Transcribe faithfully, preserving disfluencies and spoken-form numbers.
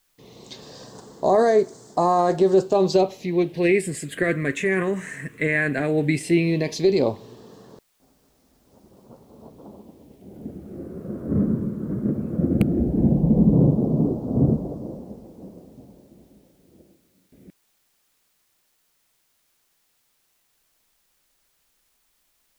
Alright, uh, give it a thumbs up if you would please, and subscribe to my channel, and I will be seeing you next video.